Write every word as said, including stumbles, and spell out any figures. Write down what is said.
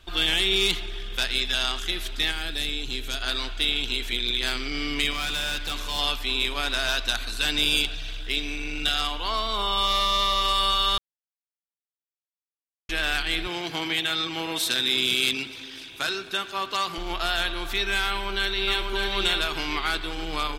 مرضعيه فإذا خفت عليه فألقيه في اليم ولا تخافي ولا تحزني إنا راجعلوه من المرسلين فالتقطه آل فرعون ليكون لهم عدوا